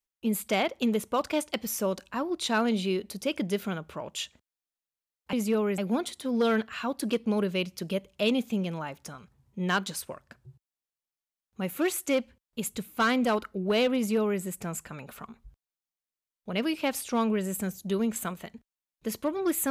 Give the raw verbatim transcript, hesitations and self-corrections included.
Instead, in this podcast episode, I will challenge you to take a different approach. As yours, I want you to learn how to get motivated to get anything in life done, not just work. My first tip is to find out where is your resistance coming from. Whenever you have strong resistance to doing something, there's probably